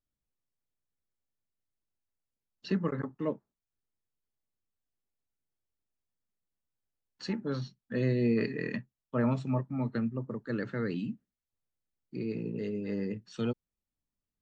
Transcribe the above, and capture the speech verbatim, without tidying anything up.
Sí, por ejemplo, sí, pues eh, podríamos tomar como ejemplo, creo que el F B I, que suele